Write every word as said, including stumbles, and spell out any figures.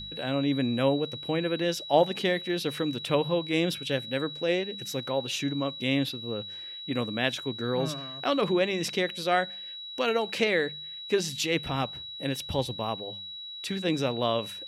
I don't even know what the point of it is. All the characters are from the Toho games, which I've never played. It's like all the shoot 'em up games with the, you know, the magical girls. Uh. I don't know who any of these characters are, but I don't care because it's J-pop and it's Puzzle Bobble. Two things I love,